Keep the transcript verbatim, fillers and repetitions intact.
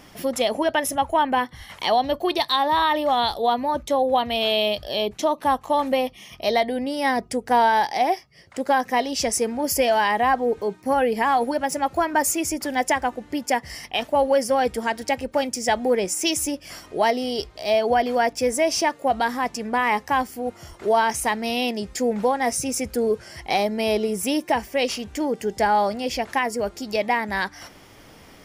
Fute huyo anasema kwamba e, wamekuja Al-Ahly wa, wa moto wametoka e, kombe e, la dunia tuka eh tukawakalisha sembuse wa Arabu upori hao. Huyo anasema kwamba sisi tunataka kupita e, kwa uwezo wetu, hatutaki pointi za bure. Sisi wali e, waliwachezesha kwa bahati mbaya, kafu wasameeni tu, mbona sisi tu e, melizika fresh tu, tutaonyesha kazi wakija dana.